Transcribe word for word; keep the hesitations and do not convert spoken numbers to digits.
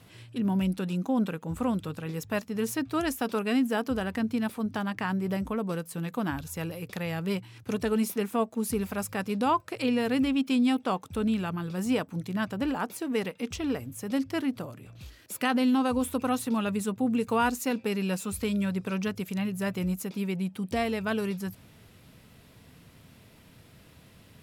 Il momento di incontro e confronto tra gli esperti del settore è stato organizzato dalla cantina Fontana Candida in collaborazione con Arsial e Creave. Protagonisti del focus il Frascati Doc e il Re dei Vitigni Autoctoni, la Malvasia Puntinata del Lazio, vere eccellenze del territorio. Scade il nove agosto prossimo l'avviso pubblico Arsial per il sostegno di progetti finalizzati a iniziative di tutela e valorizzazione